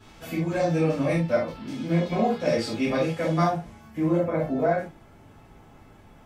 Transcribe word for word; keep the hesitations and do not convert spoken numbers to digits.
Figuras de los noventa, me, me gusta eso, que parezcan más figuras para jugar